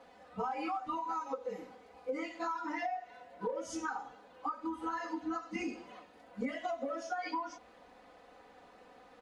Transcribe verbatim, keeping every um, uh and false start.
भाइयों दो काम होते हैं, एक काम है घोषणा और दूसरा है उपलब्धि। ये तो घोषणा ही घोषणा